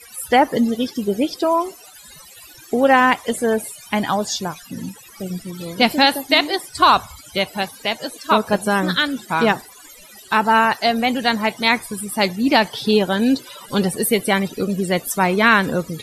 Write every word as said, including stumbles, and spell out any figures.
Step in die richtige Richtung oder ist es ein Ausschlachten? So. Der First Step ist top. Der First Step ist top. Das ist ein Anfang. Ja. Aber ähm, wenn du dann halt merkst, es ist halt wiederkehrend und das ist jetzt ja nicht irgendwie seit zwei Jahren irgendwie